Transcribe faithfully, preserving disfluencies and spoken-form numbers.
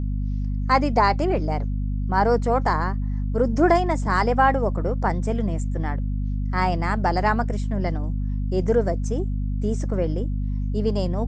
అది దాటి వెళ్ళారు. మరోచోట వృద్ధుడైన సాలెవాడు ఒకడు పంచెలు నేస్తున్నాడు. ఆయన బలరామకృష్ణులను ఎదురు వచ్చి తీసుకువెళ్ళి, ఇవి నేను